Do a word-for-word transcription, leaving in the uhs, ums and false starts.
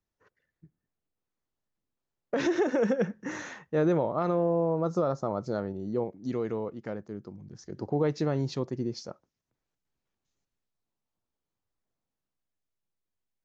いや、でも、あのー松原さんはちなみによん、いろいろ行かれてると思うんですけど、どこが一番印象的でした？